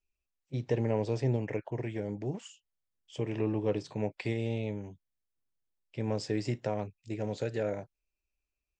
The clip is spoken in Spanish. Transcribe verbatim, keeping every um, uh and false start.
y terminamos haciendo un recorrido en bus sobre los lugares como que, que más se visitaban. Digamos allá.